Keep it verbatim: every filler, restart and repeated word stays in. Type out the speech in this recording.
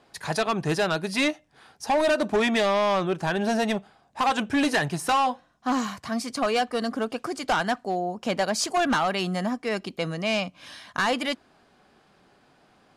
가져가면 되잖아, 그지? 성이라도 보이면 우리 담임선생님 화가 좀 풀리지 않겠어? 아, 당시 저희 학교는 그렇게 크지도 않았고 게다가 시골 마을에 있는 학교였기 때문에 아이들의